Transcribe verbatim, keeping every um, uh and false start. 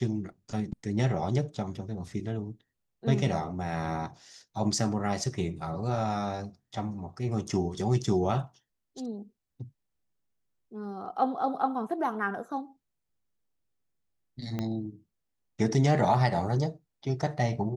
nhưng tôi tôi nhớ rõ nhất trong trong cái bộ phim đó luôn, mấy cái Ừ. đoạn mà ông samurai xuất hiện ở ờ, trong một cái ngôi chùa, chỗ ngôi chùa á. Ừ. Ờ, ông ông ông còn thích đoàn nào nữa không? Ừm, kiểu tôi nhớ rõ hai đoạn đó nhất, chứ cách đây cũng